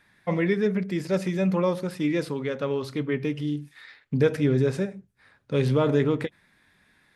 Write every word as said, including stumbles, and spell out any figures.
Comedy से फिर तीसरा सीजन थोड़ा उसका सीरियस हो गया था, वो उसके बेटे की डेथ की वजह से। तो इस बार देखो क्या।